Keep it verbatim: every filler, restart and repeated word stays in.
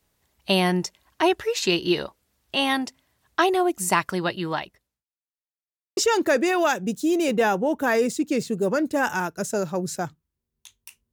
And I appreciate you. And I know exactly what you like. Shan kabewa biki ne da bokaye suke shugabanta a ƙasar Hausa.